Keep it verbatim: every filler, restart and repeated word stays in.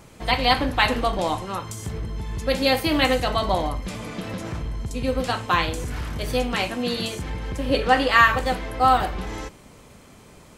จักแล้วเพิ่นไปเพิ่นบ่บอกเนาะไปเที่ยวเชียงใหม่เพิ่นก็บ่บอกอยู่ๆเพิ่นกลับไปแต่เชียงใหม่ก็มีคือเห็นว่าลีอาก็จะก็